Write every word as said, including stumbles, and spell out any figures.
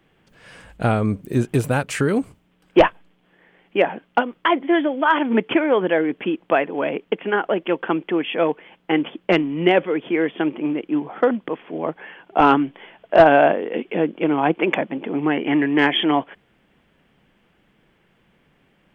Um, is is that true? Yeah. Yeah. Um, I, there's a lot of material that I repeat, by the way. It's not like you'll come to a show and and never hear something that you heard before. Um, uh, you know, I think I've been doing my international